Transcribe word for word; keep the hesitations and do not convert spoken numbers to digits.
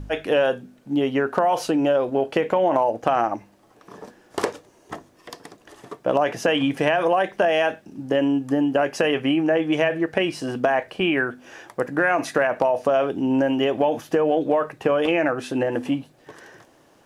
like uh, your crossing uh, will kick on all the time. But like I say, if you have it like that, then then like I say, if even if you have your pieces back here with the ground strap off of it, and then it won't still won't work until it enters. And then if you